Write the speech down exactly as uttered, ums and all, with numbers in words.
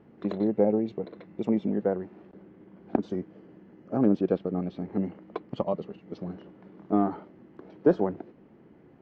these weird batteries, but this one needs some weird battery. Let's see. I don't even see a test button on this thing. I mean, that's how odd this, this one is. Uh, this one